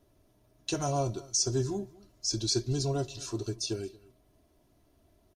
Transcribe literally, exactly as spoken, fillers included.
Camarades, savez-vous, c'est de cette maison-là qu'il faudrait tirer.